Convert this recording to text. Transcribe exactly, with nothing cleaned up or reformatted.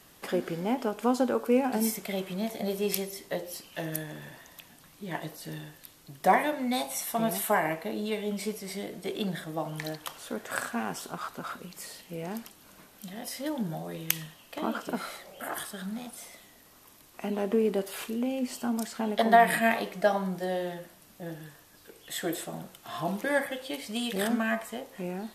Crepinet, wat was het ook weer? Het is de crepinet en dit is het, het, uh, ja, het uh, darmnet van ja. het varken. Hierin zitten ze de ingewanden. Een soort gaasachtig iets, ja. Ja, het is heel mooi. Kijk, prachtig. Prachtig net. En daar doe je dat vlees dan waarschijnlijk En daar ga ik dan de uh, soort van hamburgertjes die ik ja. gemaakt heb. Ja.